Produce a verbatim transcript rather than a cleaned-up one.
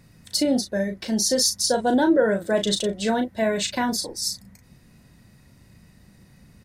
Tunesburg consists of a number of registered joint parish councils.